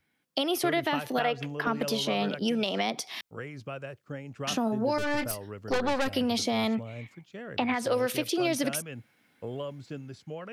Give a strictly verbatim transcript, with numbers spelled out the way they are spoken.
any sort of athletic competition, you name it, raised by that crane, national awards, global recognition, and has over fifteen years of experience.